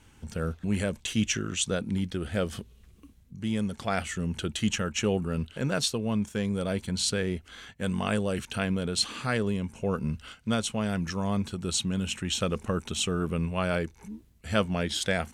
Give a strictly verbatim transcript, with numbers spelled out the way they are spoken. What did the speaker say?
There, we have teachers that need to have be in the classroom to teach our children. And that's the one thing that I can say in my lifetime that is highly important. And that's why I'm drawn to this ministry, Set Apart to Serve, and why I have my staff